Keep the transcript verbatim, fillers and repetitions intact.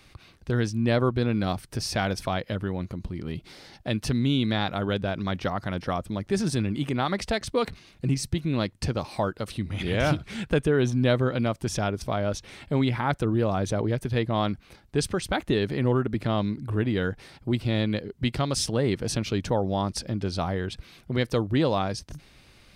There has never been enough to satisfy everyone completely. And to me, Matt, I read that in my jock on a drop. I'm like, this is in an economics textbook, and he's speaking like to the heart of humanity, yeah. that there is never enough to satisfy us. And we have to realize that we have to take on this perspective in order to become grittier. We can become a slave, essentially, to our wants and desires. And we have to realize